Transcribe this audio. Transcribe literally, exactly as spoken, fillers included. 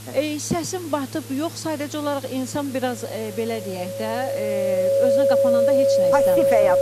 E, səsim batıb, yox, sadəcə olaraq insan biraz e, belə deyək də, e, özünə qapananda heç nə istəmir. Pasif həyat.